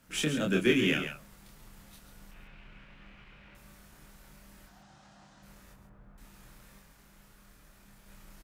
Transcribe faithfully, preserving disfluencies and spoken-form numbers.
Of the video.